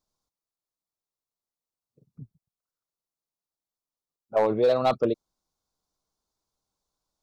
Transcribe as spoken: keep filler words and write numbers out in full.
la volvieran una película.